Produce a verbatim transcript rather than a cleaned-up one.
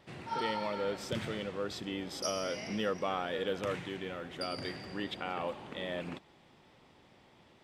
Being one of the central universities uh, nearby, it is our duty and our job to reach out and